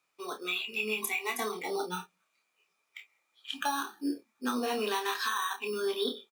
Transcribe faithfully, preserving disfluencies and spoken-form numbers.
หมดไหมไม่แน่ใจน่าจะเหมือนกันหมดเนาะก็น้องแบมอีกแล้วนะคะเป็นมูลนิธิ